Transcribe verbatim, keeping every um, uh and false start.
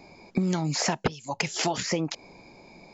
Non sapevo che fosse in